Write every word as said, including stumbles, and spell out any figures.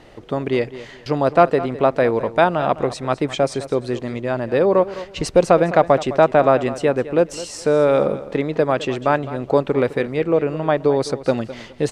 octombrie jumătate din plata europeană, aproximativ șase sute optzeci de milioane de euro și sper să avem capacitatea la agenția de plăți să trimitem acești bani în conturile fermierilor în numai două săptămâni. Este